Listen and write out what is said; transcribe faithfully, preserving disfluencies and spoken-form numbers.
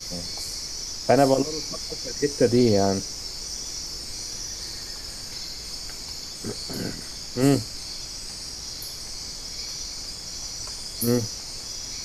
فانا والله بفكر في الحته دي يعني. امم. امم.